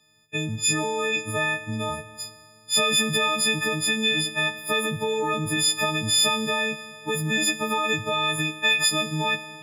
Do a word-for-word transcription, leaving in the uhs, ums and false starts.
Enjoy that night. Social dancing continues at Furthermore on this coming Sunday, with music provided by the excellent Mike.